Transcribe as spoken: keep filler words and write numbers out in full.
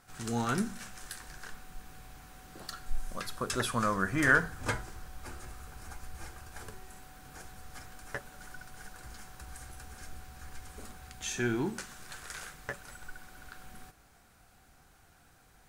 one. Let's put this one over here. two.